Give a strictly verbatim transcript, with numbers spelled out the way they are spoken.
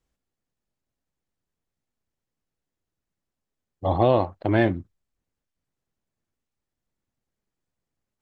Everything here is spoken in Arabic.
اها، تمام.